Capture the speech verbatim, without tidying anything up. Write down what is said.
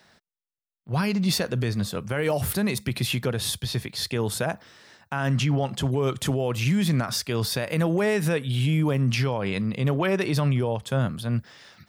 Why did you set the business up? Very often it's because you've got a specific skill set and you want to work towards using that skill set in a way that you enjoy and in a way that is on your terms. And